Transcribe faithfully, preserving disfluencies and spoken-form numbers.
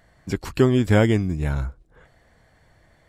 이제 국경일이 돼야겠느냐.